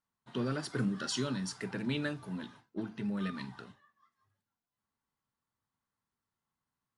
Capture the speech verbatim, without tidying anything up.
Todas las permutaciones que terminan con el último elemento.